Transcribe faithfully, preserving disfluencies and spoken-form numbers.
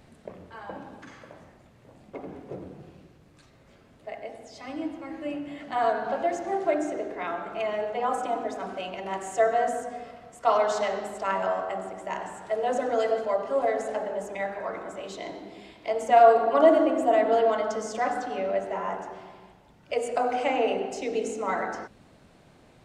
Um, but it's shiny and sparkly. Um, but there's four points to the crown, and they all stand for something, and that's service, scholarship, style, and success. And those are really the four pillars of the Miss America organization. And so one of the things that I really wanted to stress to you is that it's okay to be smart.